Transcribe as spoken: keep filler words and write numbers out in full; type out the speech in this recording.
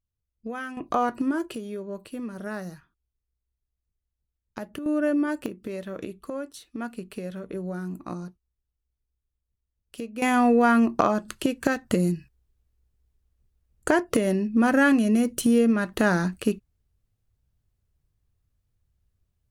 Wang ot ma kiyubo ki maraya, ature ma kipito i koc ma kiketo i wang ot, kigengo wang ot ki katen, katen ma rangine tye matar ki